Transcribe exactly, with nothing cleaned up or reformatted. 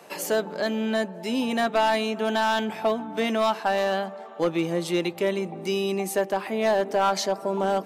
احسب أن الدين بعيد عن حب وحياة، وبهجرك للدين ستحيا تعشق ما